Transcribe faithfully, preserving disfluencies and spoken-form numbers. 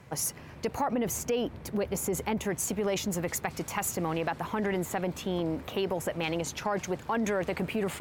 Department of State witnesses entered stipulations of expected testimony about the one hundred seventeen cables that Manning is charged with under the Computer